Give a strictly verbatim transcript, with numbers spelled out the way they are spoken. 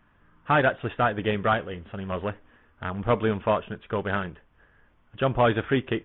Hyde actually started the game brightly in Sonny Mosley, and were probably unfortunate to go behind. A John Poyser free kick